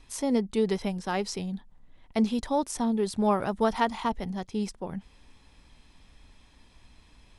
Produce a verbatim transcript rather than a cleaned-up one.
Syn'd do the things I've seen, and he told Saunders more of what had happened at Eastbourne.